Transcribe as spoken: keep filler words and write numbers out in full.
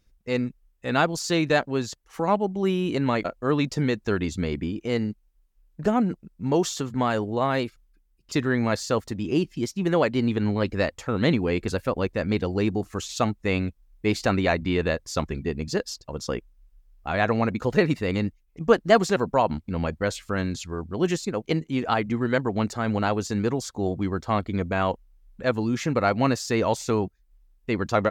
And and I will say that was probably in my early to mid-thirties maybe, and gone most of my life considering myself to be atheist, even though I didn't even like that term anyway, because I felt like that made a label for something based on the idea that something didn't exist. I was like, I, I don't want to be called anything. And but that was never a problem. You know, my best friends were religious, you know, and I do remember one time when I was in middle school, we were talking about evolution, but I want to say also they were talking